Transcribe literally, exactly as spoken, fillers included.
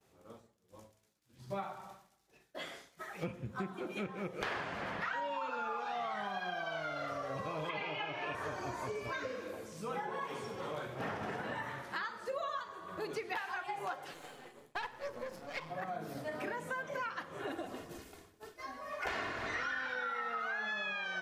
Раз, два, три. Два. Антон, у тебя работа. Красота.